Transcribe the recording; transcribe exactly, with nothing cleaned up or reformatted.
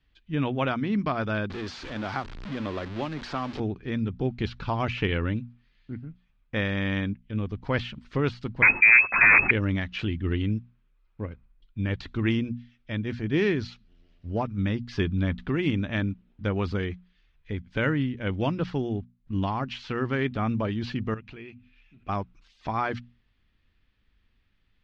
you know, what I mean by that is, and I have, you know, like one example in the book is car sharing. Mm-hmm. And, you know, the question, first the question, is sharing actually green? Right. Net green. And if it is, what makes it net green? And there was a, a very, a wonderful large survey done by U C Berkeley, about five